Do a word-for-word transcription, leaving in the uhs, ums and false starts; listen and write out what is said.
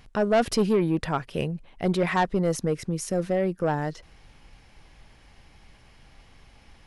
I love to hear you talking, and your happiness makes me so very glad.